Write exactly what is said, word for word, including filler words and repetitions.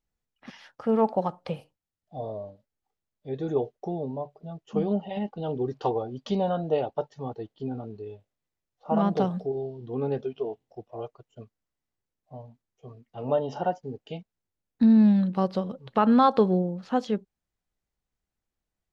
그럴 것 같아. 어, 애들이 없고 막 그냥 응, 조용해. 그냥 놀이터가 있기는 한데 아파트마다 있기는 한데 사람도 맞아. 없고 노는 애들도 없고 뭐랄까 좀, 어, 좀 낭만이 사라진 느낌? 음, 맞아. 만나도 뭐, 사실